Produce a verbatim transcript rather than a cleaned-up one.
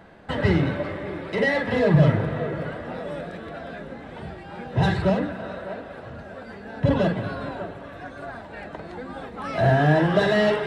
In every over, Bhaskar, Purmati, and Malay.